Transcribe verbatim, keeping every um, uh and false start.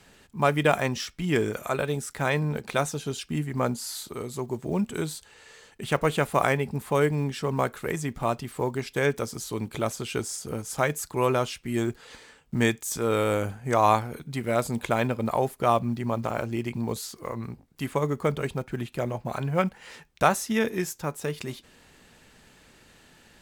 mal wieder ein Spiel, allerdings kein klassisches Spiel, wie man es äh, so gewohnt ist. Ich habe euch ja vor einigen Folgen schon mal Crazy Party vorgestellt. Das ist so ein klassisches äh, Side-Scroller-Spiel mit äh, ja, diversen kleineren Aufgaben, die man da erledigen muss. Ähm, die Folge könnt ihr euch natürlich gerne nochmal anhören. Das hier ist tatsächlich